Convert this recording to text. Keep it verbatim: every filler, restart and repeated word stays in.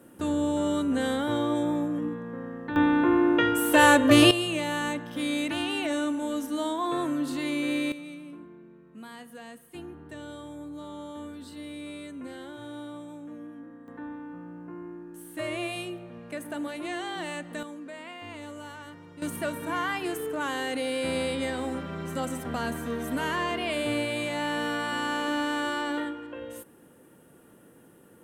Tu não sabia que iríamos longe, mas assim tão longe não. Sei que esta manhã é tão bela e os seus raios clareiam os nossos passos na areia.